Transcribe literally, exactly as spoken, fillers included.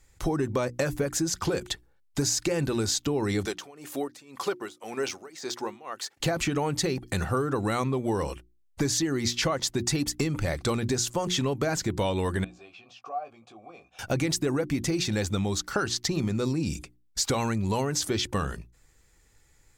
Ported by F X's Clipped, the scandalous story of the twenty fourteen Clippers owner's racist remarks captured on tape and heard around the world. The series charts the tape's impact on a dysfunctional basketball organization striving to win against their reputation as the most cursed team in the league. Starring Lawrence Fishburne.